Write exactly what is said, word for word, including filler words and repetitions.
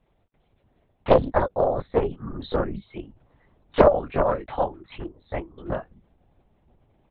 記得我四五歲時坐在堂前乘涼